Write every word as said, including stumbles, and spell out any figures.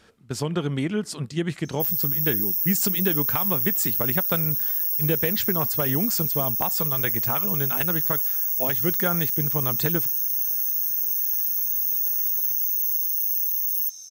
besondere Mädels und die habe ich getroffen zum Interview. Wie es zum Interview kam, war witzig, weil ich habe dann in der Band spielen auch zwei Jungs, und zwar am Bass und an der Gitarre, und den einen habe ich gefragt, oh, ich würde gern, ich bin von einem Telefon